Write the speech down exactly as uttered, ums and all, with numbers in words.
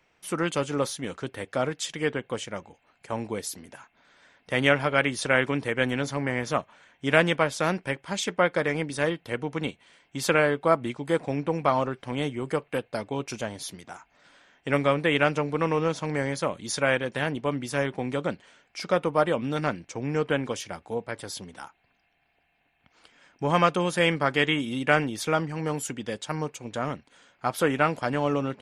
수를 저질렀으며 그 대가를 치르게 될 것이라고 경고했습니다. 데니얼 하가리 이스라엘군 대변인은 성명에서 이란이 발사한 백팔십 발가량의 미사일 대부분이 이스라엘과 미국의 공동 방어를 통해 요격됐다고 주장했습니다. 이런 가운데 이란 정부는 오늘 성명에서 이스라엘에 대한 이번 미사일 공격은 추가 도발이 없는 한 종료된 것이라고 밝혔습니다. 모하마드 호세인 바게리 이란 이슬람 혁명 수비대 참모총장은 앞서 이란 관영 언론을